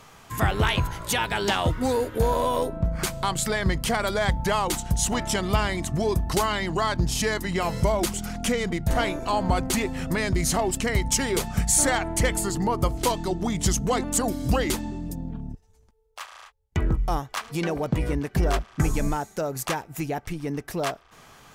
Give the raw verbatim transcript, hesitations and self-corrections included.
For life, juggalo, woo woo. I'm slamming Cadillac dogs, switching lanes, wood grain, riding Chevy on Vogues. Candy paint on my dick, man, these hoes can't chill. South Texas, motherfucker, we just way too real. Uh, you know I be in the club, me and my thugs got V I P in the club.